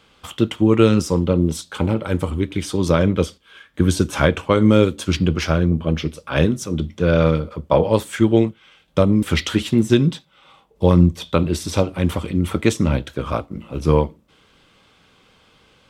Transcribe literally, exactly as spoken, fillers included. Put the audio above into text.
beachtet wurde, sondern es kann halt einfach wirklich so sein, dass gewisse Zeiträume zwischen der Bescheinigung Brandschutz eins und der Bauausführung dann verstrichen sind und dann ist es halt einfach in Vergessenheit geraten. Also